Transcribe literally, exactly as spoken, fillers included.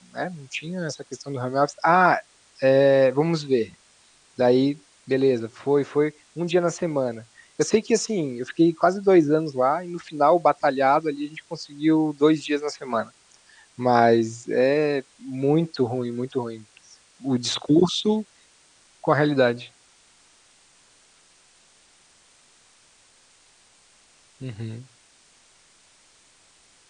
né? Não tinha essa questão do home office. Ah, é, vamos ver. Daí, beleza, foi, foi um dia na semana. Eu sei que, assim, eu fiquei quase dois anos lá e no final, batalhado ali, a gente conseguiu dois dias na semana. Mas é muito ruim, muito ruim. O discurso com a realidade. Uhum.